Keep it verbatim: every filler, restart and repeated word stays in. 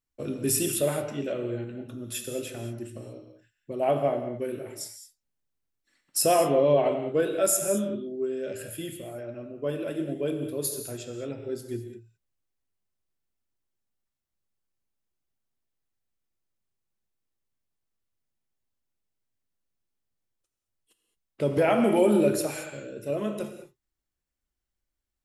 البي سي بصراحة تقيل قوي، يعني ممكن ما تشتغلش عندي، ف بلعبها على الموبايل أحسن. صعبة اه، على الموبايل أسهل وخفيفة، يعني على الموبايل أي موبايل متوسط هيشغلها كويس جدا. طب يا عم بقول لك صح، طالما انت